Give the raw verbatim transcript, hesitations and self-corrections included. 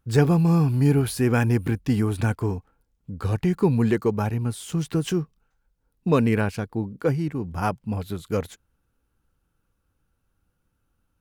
जब म मेरो सेवानिवृत्ति योजनाको घटेको मूल्यको बारेमा सोच्दछु, म निराशाको गहिरो भाव महसुस गर्छु।